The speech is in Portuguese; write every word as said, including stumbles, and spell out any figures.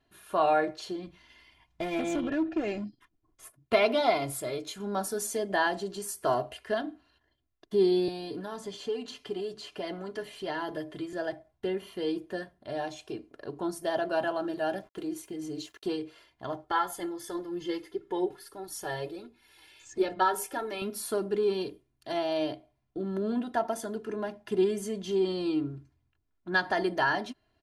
forte. É sobre o quê? Pega essa, é tipo uma sociedade distópica que, nossa, é cheio de crítica, é muito afiada, a atriz ela é perfeita. É, acho que eu considero agora ela a melhor atriz que existe, porque ela passa a emoção de um jeito que poucos conseguem. E é Sim. basicamente sobre é, o mundo tá passando por uma crise de natalidade.